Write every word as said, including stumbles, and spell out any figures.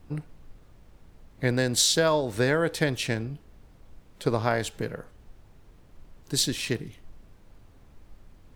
and then sell their attention to the highest bidder. This is shitty.